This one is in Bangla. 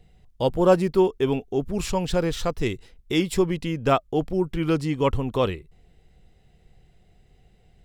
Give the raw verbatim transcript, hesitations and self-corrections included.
অপরাজিত এবং অপুর সংসারের সাথে এই ছবিটি দ্য অপু ট্রিলজি গঠন করে।